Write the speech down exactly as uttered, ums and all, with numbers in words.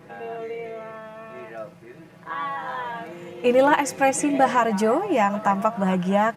Inilah ekspresi Mbah Harjo yang tampak bahagia